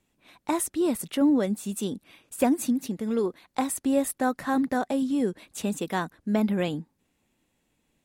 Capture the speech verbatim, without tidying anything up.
S B S 中文集锦，详情请登录 s b s dot com dot a u 前斜杠 mentoring。